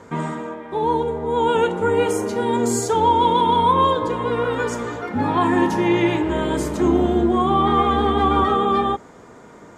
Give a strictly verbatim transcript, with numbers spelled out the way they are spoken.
Onward, Christian soldiers, marching us to war.